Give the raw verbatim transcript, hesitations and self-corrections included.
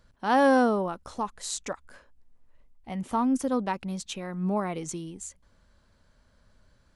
Oh, a clock struck, and Thong settled back in his chair more at his ease.